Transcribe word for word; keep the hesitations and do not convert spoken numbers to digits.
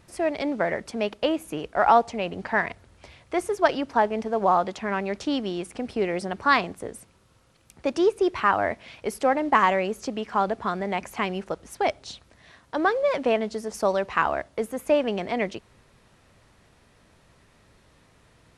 or an inverter to make A C or alternating current. This is what you plug into the wall to turn on your T Vs, computers, and appliances. The D C power is stored in batteries to be called upon the next time you flip a switch. Among the advantages of solar power is the saving in energy.